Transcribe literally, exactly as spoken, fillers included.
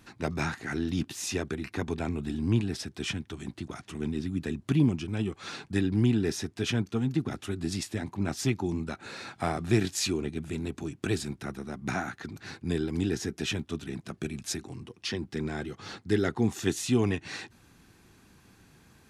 da Bach a Lipsia per il Capodanno del millesettecentoventiquattro. Venne eseguita il primo gennaio del millesettecentoventiquattro ed esiste anche una seconda uh, versione che venne poi presentata da Bach nel millesettecentotrenta per il secondo centenario della Confessione.